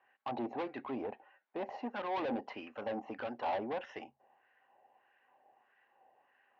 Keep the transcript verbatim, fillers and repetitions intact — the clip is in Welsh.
Ond i ddweud y gwir, beth sydd ar ôl yn y tŷ fyddai'n ddigon da i werthu.